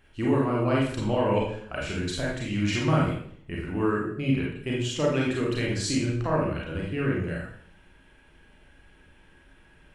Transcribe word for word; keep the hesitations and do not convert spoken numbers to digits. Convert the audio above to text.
you were my wife tomorrow, I should expect to use your money, if it were needed, in struggling to obtain a seat in Parliament and a hearing there.